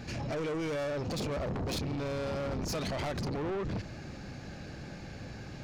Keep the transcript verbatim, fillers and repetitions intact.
اولويه القصوى باش نصلحوا حركه المرور.